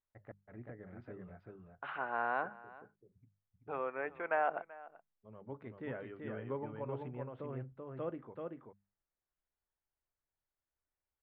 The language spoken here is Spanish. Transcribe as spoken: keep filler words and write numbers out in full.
La carita que me hace que me hace dudar. Ajá. No, no he hecho nada. No, no, porque es que ya, yo, yo vengo con conocimientos históricos.